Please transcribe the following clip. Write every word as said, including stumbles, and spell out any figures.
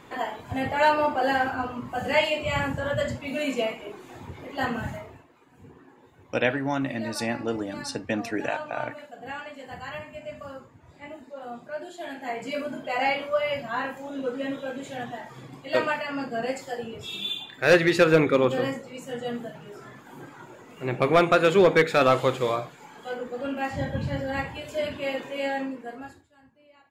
અને તળાવમાં પધરાઈએ ત્યાં તરત જ પીગળી જાય છે એટલા માટે. But everyone and his Aunt Lillian's had been through that bag. ઘરે જ વિસર્જન કરો છો? અને ભગવાન પાસે શું અપેક્ષા રાખો છો? આ ભગવાન પાસે અપેક્ષા રાખીએ છીએ કે તે ઘરમાં